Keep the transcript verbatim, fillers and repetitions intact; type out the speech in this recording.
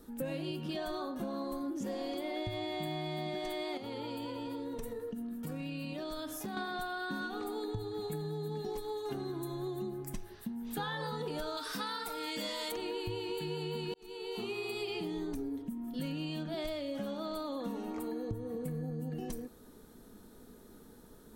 break your bones and free your soul. Follow your heart and leave it all.